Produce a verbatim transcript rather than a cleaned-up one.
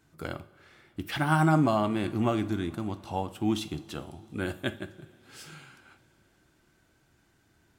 이 편안한 마음에 음악이 들으니까 뭐 더 좋으시겠죠. 네.